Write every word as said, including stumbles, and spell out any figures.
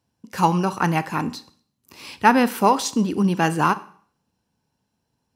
kaum noch anerkannt. Dabei forschten die Universal